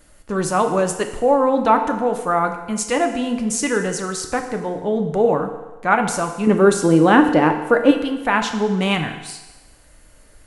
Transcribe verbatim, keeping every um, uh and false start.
The result was that poor old Doctor Bullfrog, instead of being considered as a respectable old boar, got himself universally laughed at for aping fashionable manners.